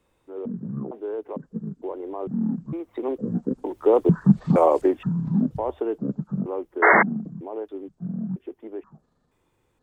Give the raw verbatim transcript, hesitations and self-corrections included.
de cu animale, ținând că deci pasăre, alte animale sunt receptive